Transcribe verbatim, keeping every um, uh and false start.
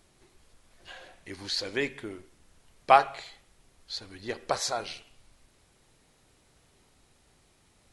Et vous savez que Pâques, ça veut dire passage.